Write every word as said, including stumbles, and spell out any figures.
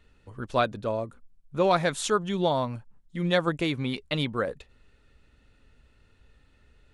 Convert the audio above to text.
replied the dog. "Though I have served you long, you never gave me any bread."